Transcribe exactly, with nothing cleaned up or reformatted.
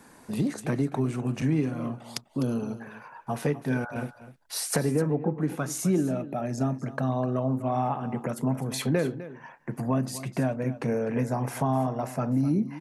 vie, c'est-à-dire qu'aujourd'hui, euh, euh, en fait, euh, ça devient beaucoup plus facile, euh, par exemple, quand l'on va en déplacement professionnel, de pouvoir discuter avec euh, les enfants, la famille.